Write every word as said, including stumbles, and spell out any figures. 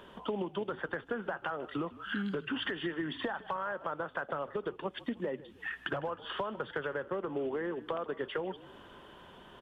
tourne autour de cette espèce d'attente-là, mm. de tout ce que j'ai réussi à faire pendant cette attente-là, de profiter de la vie, puis d'avoir du fun parce que j'avais peur de mourir ou peur de quelque chose.